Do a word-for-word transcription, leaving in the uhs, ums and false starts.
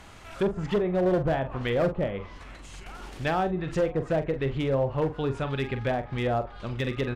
This is getting a little bad for me. Okay. Now I need to take a second to heal. Hopefully somebody can back me up. I'm gonna get